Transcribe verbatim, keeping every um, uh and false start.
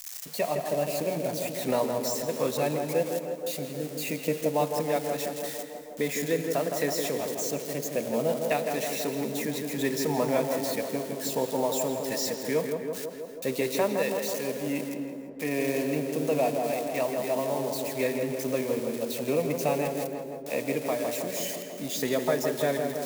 İki arkadaşlarım biraz fikrini almak istedim. Özellikle şimdi şirkette baktığım yaklaşık beş yüz elli tane testçi var. Sırf test elemanı. Yaklaşık işte bunun iki yüz iki yüz ellisi manuel test yapıyor. İkisi otomasyon test yapıyor. Ve geçen de işte bir e, LinkedIn'da galiba yalan, yalan olmasın çünkü LinkedIn'da görmeyi hatırlıyorum. Bir tane e, biri paylaşmış. İşte yapay zeka